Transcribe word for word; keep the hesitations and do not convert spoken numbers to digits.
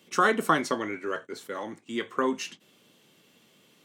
tried to find someone to direct this film. He approached